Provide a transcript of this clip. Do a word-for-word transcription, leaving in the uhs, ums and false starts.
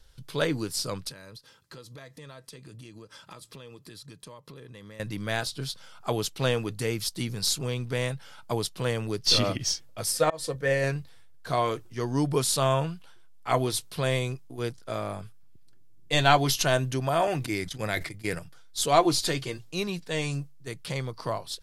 play with sometimes, because back then I'd take a gig with, I was playing with this guitar player named Andy Masters. I was playing with Dave Stevens Swing Band. I was playing with uh, a salsa band called Yoruba Song. I was playing with, uh, and I was trying to do my own gigs when I could get them. So I was taking anything that came across.